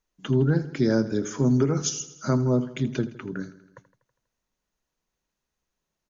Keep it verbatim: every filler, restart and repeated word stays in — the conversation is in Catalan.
Que ha de fondre's amb l'arquitectura.